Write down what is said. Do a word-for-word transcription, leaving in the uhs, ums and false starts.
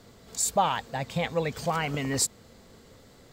spot. I can't really climb in this